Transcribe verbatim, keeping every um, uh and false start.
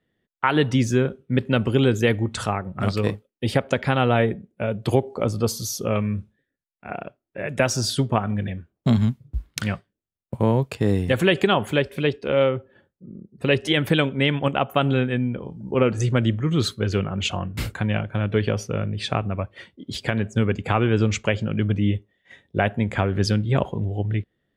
alle diese mit einer Brille sehr gut tragen. Also okay. ich habe da keinerlei äh, Druck, also das ist ähm, äh, das ist super angenehm. Mhm. Ja. Okay. Ja, vielleicht genau, vielleicht vielleicht äh, vielleicht die Empfehlung nehmen und abwandeln in oder sich mal die Bluetooth-Version anschauen. Kann ja kann ja durchaus äh, nicht schaden, aber ich kann jetzt nur über die Kabelversion sprechen und über die Lightning-Kabelversion, die hier auch irgendwo rumliegt.